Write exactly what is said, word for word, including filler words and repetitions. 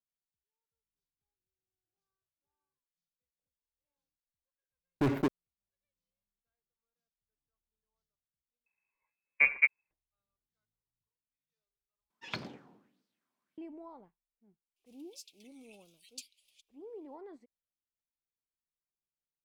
Лимона. Три лимона. То есть три миллиона за